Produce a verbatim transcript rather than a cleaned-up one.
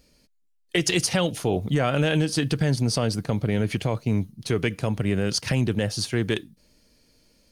It's it's helpful, yeah, and and it's, it depends on the size of the company. And if you're talking to a big company, then it's kind of necessary. But